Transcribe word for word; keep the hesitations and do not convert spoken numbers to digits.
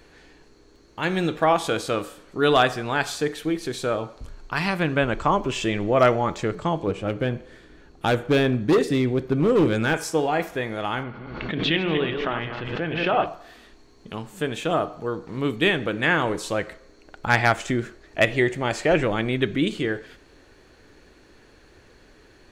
I'm in the process of realizing the last six weeks or so, I haven't been accomplishing what I want to accomplish. I've been I've been busy with the move, and that's the life thing that I'm continually trying to finish up. You know, finish up. We're moved in, but now it's like I have to adhere to my schedule. I need to be here